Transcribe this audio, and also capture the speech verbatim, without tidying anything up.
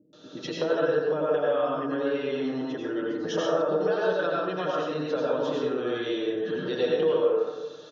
Ci sarebbe de partea primăriei municipiului Timișoara. Urmează ca în prima ședință a Consiliului Director